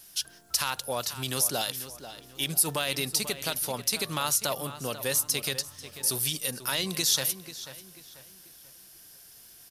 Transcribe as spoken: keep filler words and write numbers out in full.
Tatort Live. Ebenso bei den Ticketplattformen Ticketmaster und Nordwest Ticket sowie in allen Geschäften.